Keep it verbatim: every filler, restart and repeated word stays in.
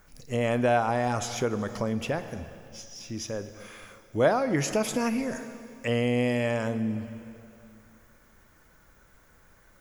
And uh, I asked, showed her my claim check, and she said, well, your stuff's not here. And